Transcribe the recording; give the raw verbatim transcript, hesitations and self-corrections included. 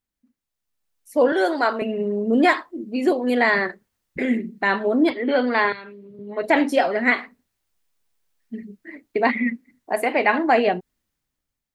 số lương mà mình muốn nhận, ví dụ như là bà muốn nhận lương là một trăm triệu chẳng hạn, thì bà, bà sẽ phải đóng bảo hiểm